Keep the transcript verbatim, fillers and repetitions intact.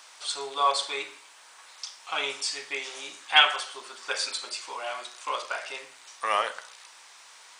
So last week I need to be out of hospital for less than twenty-four hours before I was back in. Right.